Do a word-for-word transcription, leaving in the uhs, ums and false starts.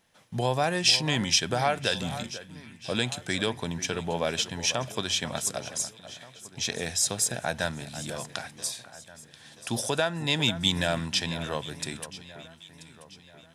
باورش نمیشه به هر دلیلی. حالا اینکه پیدا کنیم چرا باورش نمیشم خودش یه مسئله است. میشه احساس عدم لیاقت. تو خودم نمیبینم چنین رابطه‌ای تو